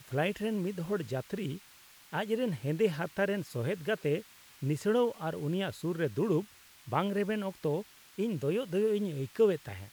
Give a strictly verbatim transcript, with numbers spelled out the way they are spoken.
Flight ᱨᱮᱱ ᱢᱤᱫᱦᱚᱲ ᱡᱟᱛᱨᱤ ᱟᱡᱨᱮᱱ ᱦᱮᱸᱫᱮ ᱦᱟᱨᱛᱟ ᱨᱮᱱ ᱥᱚᱦᱮᱫ ᱜᱟᱛᱮ ᱱᱤᱥᱲᱟᱹᱣ ᱟᱨ ᱩᱱᱤᱭᱟᱜ ᱥᱩᱨ ᱨᱮ ᱫᱩᱲᱩᱵ ᱵᱟᱝ ᱨᱮᱵᱮᱱ ᱚᱠᱛᱚ ᱤᱧ ᱫᱚᱭᱚᱜ ᱫᱚᱭᱚᱜ ᱤᱧ ᱟᱹᱭᱠᱟᱹᱣ ᱮᱫ ᱛᱟᱦᱮᱸ ᱾